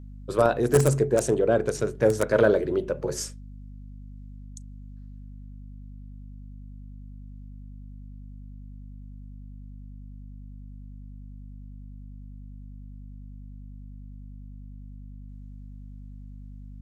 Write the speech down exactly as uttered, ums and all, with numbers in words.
Pues va, es de esas que te hacen llorar, te, hace- te hacen sacar la lagrimita, pues.